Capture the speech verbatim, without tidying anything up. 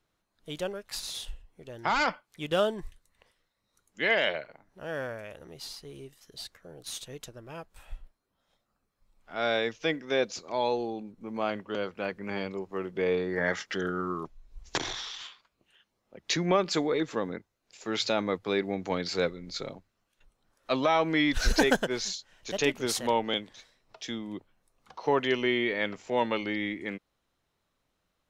Are you done, Rex? You're done. Huh? You done? Yeah. Alright, let me save this current state to the map. I think that's all the Minecraft I can handle for today after like two months away from it. First time I played one point seven, so allow me to take this to take this moment to cordially and formally in